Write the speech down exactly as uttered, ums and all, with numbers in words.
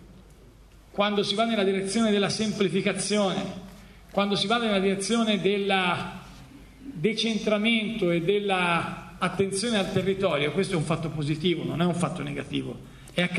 quando si va nella direzione della semplificazione, quando si va nella direzione del decentramento e della attenzione al territorio, questo è un fatto positivo, non è un fatto negativo. È